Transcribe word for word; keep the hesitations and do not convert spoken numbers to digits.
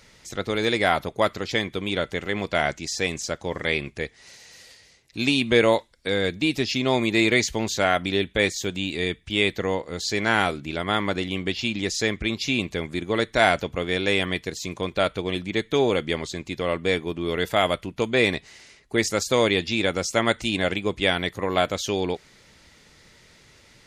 Amministratore delegato, quattrocentomila terremotati senza corrente. Libero, eh, diteci i nomi dei responsabili, il pezzo di eh, Pietro Senaldi. La mamma degli imbecilli è sempre incinta, è un virgolettato, provi a lei a mettersi in contatto con il direttore, abbiamo sentito l'albergo due ore fa, va tutto bene. Questa storia gira da stamattina, a Rigopiano è crollata solo